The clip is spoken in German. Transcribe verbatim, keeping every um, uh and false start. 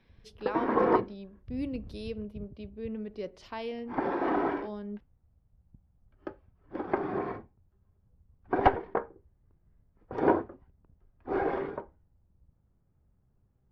Ich glaube, dir die Bühne geben, die, die Bühne mit dir teilen und